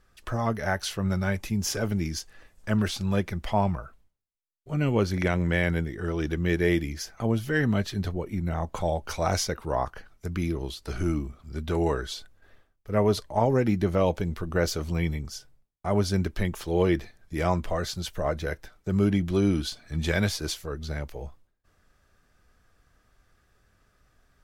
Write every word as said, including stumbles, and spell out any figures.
Prague acts from the nineteen seventies, Emerson, Lake and Palmer. When I was a young man in the early to mid-eighties, I was very much into what you now call classic rock, the Beatles, The Who, The Doors. But I was already developing progressive leanings. I was into Pink Floyd, the Alan Parsons Project, the Moody Blues, and Genesis, for example.